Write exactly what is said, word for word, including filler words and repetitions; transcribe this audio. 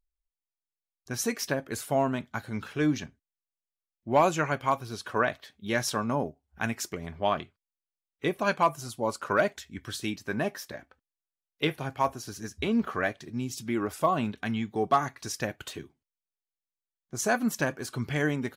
The sixth step is forming a conclusion. Was your hypothesis correct, yes or no, and explain why. If the hypothesis was correct, you proceed to the next step. If the hypothesis is incorrect, it needs to be refined and you go back to step two. The seventh step is comparing the